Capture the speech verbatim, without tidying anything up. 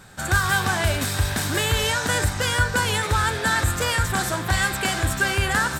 Me and this been playing one night stands for some fans getting straight up